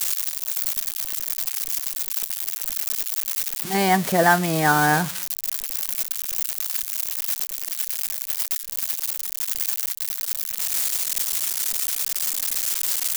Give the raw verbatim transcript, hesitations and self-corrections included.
E anche la mia, eh.